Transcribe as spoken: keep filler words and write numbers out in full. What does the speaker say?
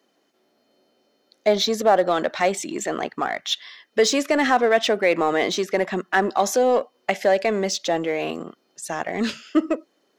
And she's about to go into Pisces in like March. But she's going to have a retrograde moment, and she's going to come. I'm also, I feel like I'm misgendering Saturn.